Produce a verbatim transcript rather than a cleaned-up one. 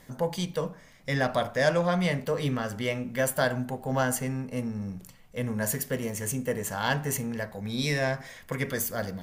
un poquito en la parte de alojamiento y más bien gastar un poco más en, en, en unas experiencias interesantes, en la comida, porque pues Alemania